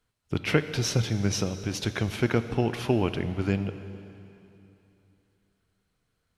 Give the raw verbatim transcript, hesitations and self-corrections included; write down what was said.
The trick to setting this up is to configure port forwarding within